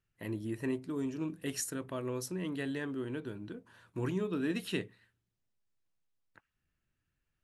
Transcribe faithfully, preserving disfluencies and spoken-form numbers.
Yani yetenekli oyuncunun ekstra parlamasını engelleyen bir oyuna döndü. Mourinho da dedi ki